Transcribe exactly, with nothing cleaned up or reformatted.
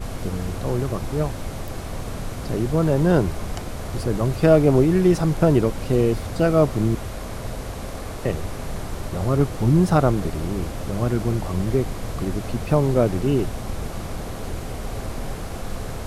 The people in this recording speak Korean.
좀 떠올려 봤고요. 자, 이번에는 그래서 명쾌하게 뭐 일, 이, 삼 편 이렇게 숫자가 붙는 영화를 본 사람들이, 영화를 본 관객 그리고 비평가들이